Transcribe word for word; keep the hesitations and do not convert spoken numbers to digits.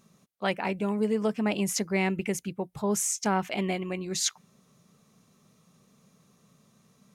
Like, I don't really look at my Instagram because people post stuff, and then when you're